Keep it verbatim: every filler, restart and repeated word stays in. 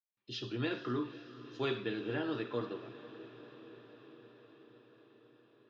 Y su primer club fue Belgrano de Córdoba.